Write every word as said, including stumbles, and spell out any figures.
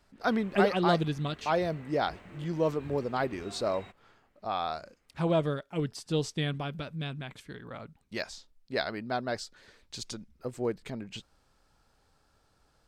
I mean, I, I, I love I, it as much. I am, yeah. You love it more than I do, so. Uh, However, I would still stand by Mad Max Fury Road. Yes. Yeah, I mean, Mad Max, just to avoid kind of just